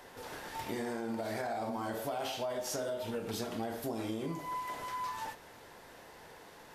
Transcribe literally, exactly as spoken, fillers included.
And I have my flashlight set up to represent my flame.